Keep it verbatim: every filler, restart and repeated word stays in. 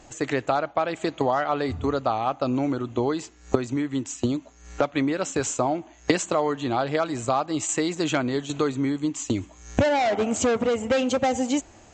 secretária para efetuar a leitura da ata número dois, dois mil e vinte e cinco, da primeira sessão extraordinária realizada em seis de janeiro de dois mil e vinte e cinco. Pela ordem, senhor presidente, eu peço desculpas.